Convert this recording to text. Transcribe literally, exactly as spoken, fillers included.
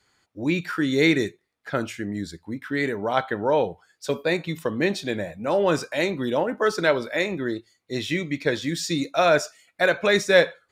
We created country music. We created rock and roll. So thank you for mentioning that. No one's angry. The only person that was angry is you because you see us at a place that